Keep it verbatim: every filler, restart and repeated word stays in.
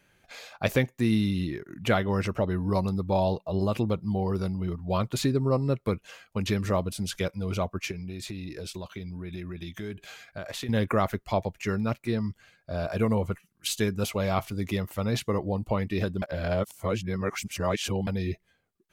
I think the Jaguars are probably running the ball a little bit more than we would want to see them running it, but when James Robinson's getting those opportunities, he is looking really, really good. Uh, I seen a graphic pop up during that game. Uh, I don't know if it stayed this way after the game finished, but at one point he had the uh, so many